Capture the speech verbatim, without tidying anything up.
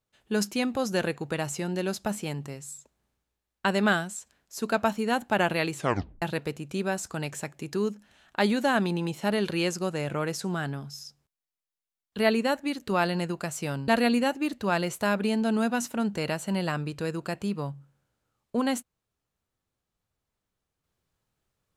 los tiempos de recuperación de los pacientes. Además, su capacidad para realizar tareas repetitivas con exactitud ayuda a minimizar el riesgo de errores humanos. Realidad virtual en educación. La realidad virtual está abriendo nuevas fronteras en el ámbito educativo. Una